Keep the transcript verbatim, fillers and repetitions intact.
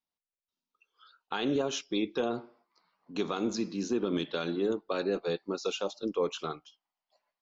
Ein Jahr später gewann sie die Silbermedaille bei der Weltmeisterschaft in Deutschland.